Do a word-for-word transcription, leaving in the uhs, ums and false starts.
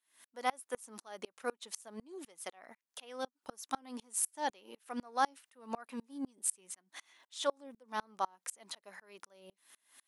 but as this implied the approach of some new visitor, Caleb, postponing his study from the life to a more convenient season, shouldered the round box and took a hurried leave.